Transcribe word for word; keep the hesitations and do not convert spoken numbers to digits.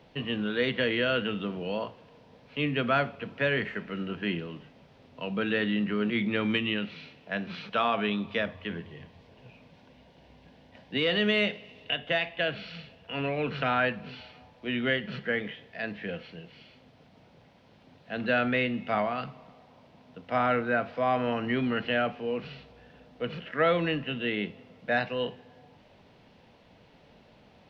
in the later years of the war, seemed about to perish upon the field or be led into an ignominious and starving captivity. The enemy attacked us on all sides with great strength and fierceness. And their main power, the power of their far more numerous air force, was thrown into the battle